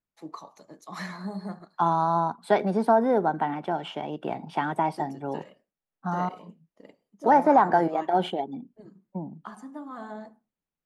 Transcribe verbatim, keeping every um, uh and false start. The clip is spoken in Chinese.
出口的那种。哦，所以你是说日文本来就有学一点，想要再深入？对对 对,、哦、对, 对，我也是两个语言都学呢。嗯嗯啊，真的吗？